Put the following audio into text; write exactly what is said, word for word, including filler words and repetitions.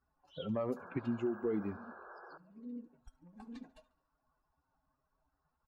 At the moment, the pigeons are all breeding.